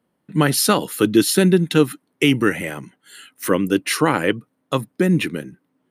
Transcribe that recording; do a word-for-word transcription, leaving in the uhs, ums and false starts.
myself a descendant of Abraham, from the tribe of Benjamin.